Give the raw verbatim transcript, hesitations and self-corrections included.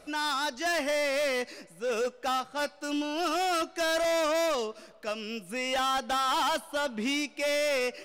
अपना जहेज़ का ख़त्म करो, कम ज़्यादा सभी के